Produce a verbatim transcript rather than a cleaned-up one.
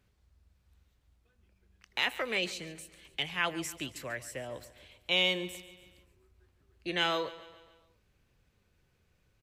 Affirmations and how we speak to ourselves. And, you know,